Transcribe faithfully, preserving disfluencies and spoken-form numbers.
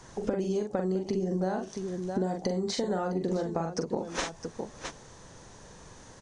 இப்படியே பண்ணிட்டு இருந்தா நான் டென்ஷன் ஆகிடுவேன். பார்த்துக்கோ பார்த்துக்கோ